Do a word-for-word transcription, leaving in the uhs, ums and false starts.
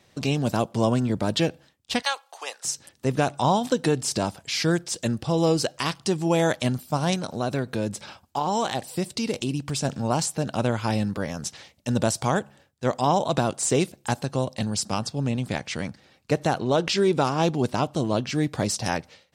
Game without blowing your budget? Check out Quince. They've got all the good stuff, shirts and polos, activewear, and fine leather goods, all at fifty to eighty percent less than other high-end brands. And the best part? They're all about safe, ethical, and responsible manufacturing. Get that luxury vibe without the luxury price tag.